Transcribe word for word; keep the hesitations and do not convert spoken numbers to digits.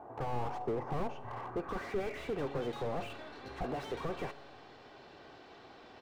Το στήθος, είκοσι έξι είναι ο κωδικός, φανταστικό κι αυτό.